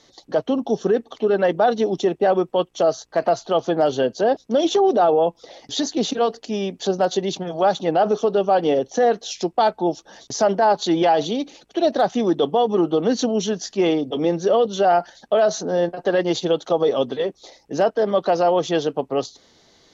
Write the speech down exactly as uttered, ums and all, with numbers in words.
gatunków ryb, które najbardziej ucierpiały podczas katastrofy na rzece. No i się udało. Wszystkie środki przeznaczyliśmy właśnie na wyhodowanie cert, szczupaków, sandaczy, jazi, które trafiły do Bobru, do Nycy Łużyckiej, do Międzyodrza oraz na terenie środkowej Odry. Zatem okazało się, że po prostu